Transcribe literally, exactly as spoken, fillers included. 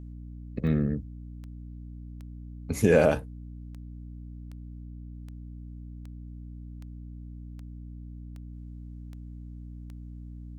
Mm. Yeah.